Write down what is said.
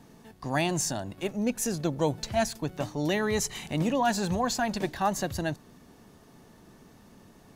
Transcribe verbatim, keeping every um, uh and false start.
Grandson. It mixes the grotesque with the hilarious and utilizes more scientific concepts than I've